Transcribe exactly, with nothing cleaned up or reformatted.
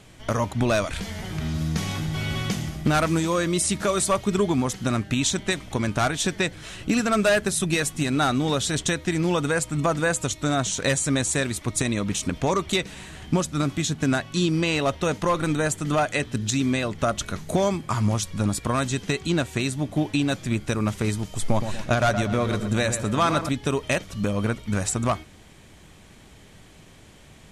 Rock Bulevar. Naravno i u ovoj emisiji kao i svakoj drugoj možete da nam pišete, komentarišete ili da nam dajete sugestije na nula šest četiri nula dvesta dva dvesta, što je naš es em es servis po ceni obične poruke. Možete da nam pišete na e-mail, a to je program dvesta dva at gmail dot com, a možete da nas pronađete i na Facebooku i na Twitteru. Na Facebooku smo Radio Beograd dvesta dva, na Twitteru at Beograd dvesta dva.